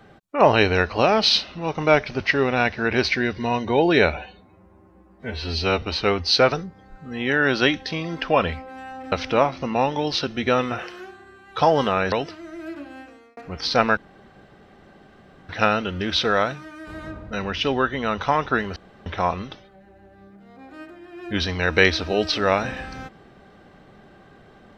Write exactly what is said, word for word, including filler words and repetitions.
Well, hey there, class. Welcome back to the True and Accurate History of Mongolia. This is episode seven. The year is eighteen twenty. Left off, the Mongols had begun colonizing the world with Samarkand and New Sarai, and we're still working on conquering the continent, using their base of Old Sarai